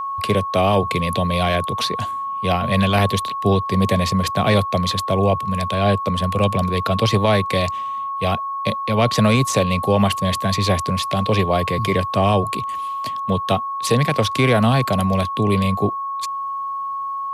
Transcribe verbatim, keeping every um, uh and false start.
kirjoittaa auki niitä omia ajatuksia. Ja ennen lähetystä puhuttiin, miten esimerkiksi tämä ajoittamisesta luopuminen tai ajoittamisen problematiikka on tosi vaikea. Ja, ja vaikka sen on itse niin kuin omasta mielestään sisäistynyt, sitä on tosi vaikea kirjoittaa auki. Mutta se, mikä tuossa kirjan aikana mulle tuli niin kuin